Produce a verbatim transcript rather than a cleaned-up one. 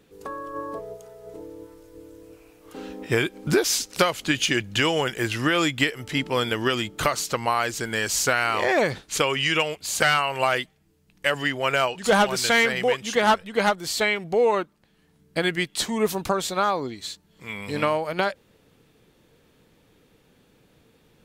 Yeah, this stuff that you're doing is really getting people into really customizing their sound. Yeah. So you don't sound like everyone else. You can have the, the same, same board. You can have you can have the same board, and it'd be two different personalities. Mm-hmm. You know, and that